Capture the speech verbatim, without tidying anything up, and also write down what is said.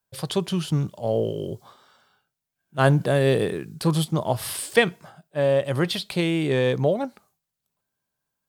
fra to tusind og nej, uh, to tusind og fem uh, af Richard K. Uh, Morgan.